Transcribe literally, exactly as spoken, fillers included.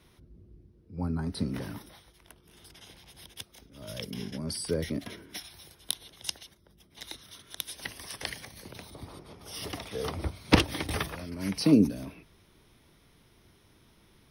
one nineteen down. All right, give me one second. Okay, one nineteen down.